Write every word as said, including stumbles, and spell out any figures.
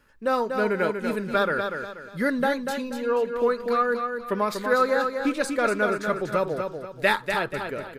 No, no, no, no, no, no even, even better. better. Your nineteen-year-old point guard from Australia, he just got another triple-double. That type of good.